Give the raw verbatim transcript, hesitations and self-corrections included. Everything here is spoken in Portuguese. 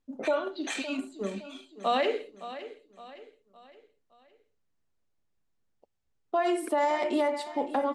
Tão difícil. Oi? Oi? Oi? Oi? Oi? Pois é, e é tipo, é uma